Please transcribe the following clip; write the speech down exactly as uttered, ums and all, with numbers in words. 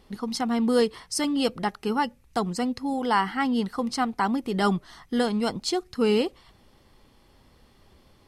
không trăm hai mươi, doanh nghiệp đặt kế hoạch tổng doanh thu là hai nghìn không trăm tám mươi tỷ đồng, lợi nhuận trước thuế